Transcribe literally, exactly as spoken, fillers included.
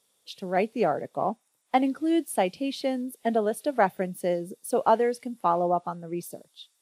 to write the article and includes citations and a list of references so others can follow up on the research.